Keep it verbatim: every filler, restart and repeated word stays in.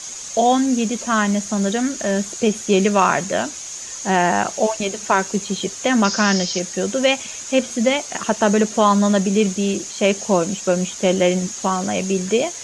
on yedi tane sanırım, eee, spesiyeli vardı. Eee, on yedi farklı çeşitte makarna şey yapıyordu ve hepsi de hatta böyle puanlanabilir bir şey koymuş, böyle müşterilerin puanlayabildiği.